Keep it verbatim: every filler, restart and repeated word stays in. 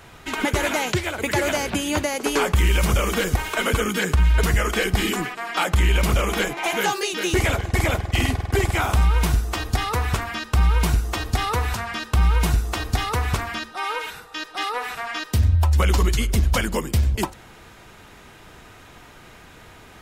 Meter o dedinho, picar o dedinho, dedinho. Aqui é botar o dedo, é meter o dedo, é pegar o dedinho. Aqui é botar o dedo. Então me diz. Pica, pica e pica. Vale come, i, i, vale come, i.